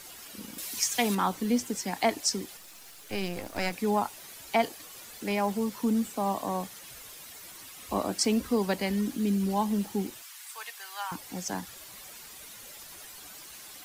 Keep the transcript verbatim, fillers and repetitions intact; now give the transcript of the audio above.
ekstremt meget på listetager altid. Øh, og jeg gjorde alt, hvad jeg overhovedet kunne for at, at, at tænke på, hvordan min mor hun kunne få det bedre. Altså,